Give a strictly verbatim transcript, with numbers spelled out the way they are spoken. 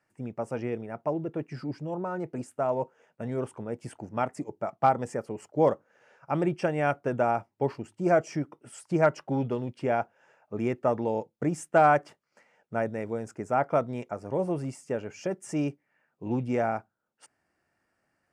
s tými pasažiermi na palube totiž už normálne pristálo na newyorskom letisku v marci o pár mesiacov skôr. Američania teda pošlú stíhačku, stíhačku, donútia lietadlo pristáť na jednej vojenskej základni a z hrozou zistia, že všetci ľudia